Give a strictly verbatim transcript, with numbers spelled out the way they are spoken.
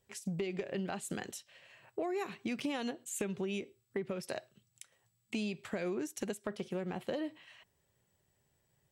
next big investment. Or yeah, you can simply repost it. The pros to this particular method: